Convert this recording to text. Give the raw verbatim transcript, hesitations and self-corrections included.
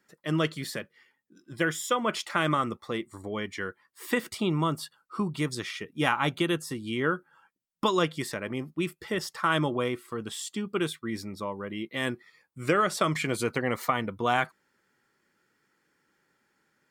And like you said, there's so much time on the plate for Voyager. fifteen months, who gives a shit? Yeah, I get it's a year, but like you said, I mean, we've pissed time away for the stupidest reasons already, and their assumption is that they're going to find a black